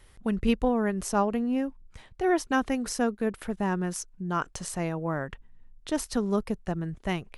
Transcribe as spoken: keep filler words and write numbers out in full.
When people are insulting you, there is nothing so good for them as not to say a word, just to look at them and think.